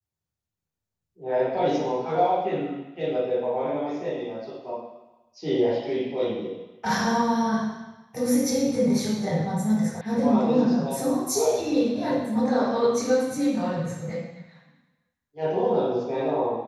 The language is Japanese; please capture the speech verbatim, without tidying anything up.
いや、やっぱりその香川県、県だとやっぱ丸亀製麺はちょっと地位が低いっぽいんで、ああ、どうせチェーン店でしょみたいな感じなんですかね。あ、でもまあね、どうなんだろう。その、その地まあ、域にはまたお違うチェーンがあるんですかね。いや、どうなんですかね。でも、